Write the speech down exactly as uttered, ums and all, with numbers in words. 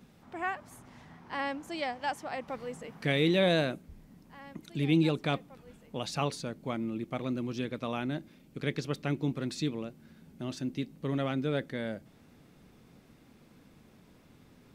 perhaps. Um, so yeah, that's what I'd probably say. Que a ella li vingui al cap la salsa quan li parlen de música catalana, jo crec que és bastant comprensible, en el sentit, per una banda, de que